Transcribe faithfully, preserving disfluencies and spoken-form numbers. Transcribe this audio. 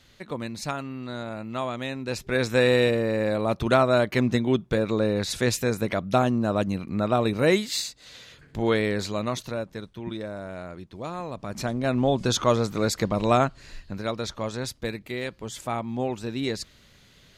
Començant eh, novament després de l'aturada que hem tingut per les festes de Cap d'Any, Nadal i Reis, pues la nostra tertúlia habitual, la Patxanga, en moltes coses de les que parlar, entre altres coses perquè pues, fa molts de dies